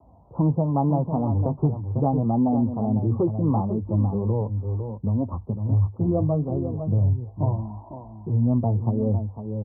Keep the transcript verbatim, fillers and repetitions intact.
평생 만날 사람보다 그 시간에 만나는 사람들이 훨씬 많을 정도로 너무 바뀌었어요. 일 년 반 사이에. 네. 어. 일 년 반 사이에